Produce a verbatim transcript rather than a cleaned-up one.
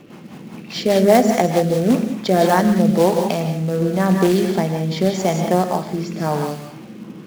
Sheares Avenue, Jalan Merbok and Marina Bay Financial Centre Office Tower.